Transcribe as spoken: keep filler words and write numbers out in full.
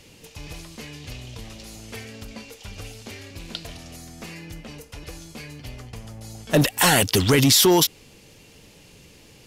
And add the ready sauce